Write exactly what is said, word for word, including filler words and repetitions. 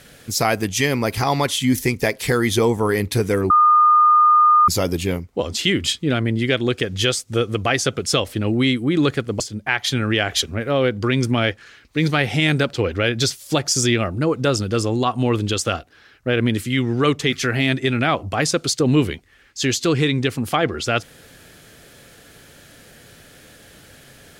inside the gym, like how much do you think that carries over into their inside the gym? Well, it's huge. You know, I mean, you got to look at just the, the bicep itself. You know, we we look at the bicep in action and reaction, right? Oh, it brings my brings my hand up to it, right? It just flexes the arm. No, it doesn't. It does a lot more than just that, right? I mean, if you rotate your hand in and out, bicep is still moving. So you're still hitting different fibers. That's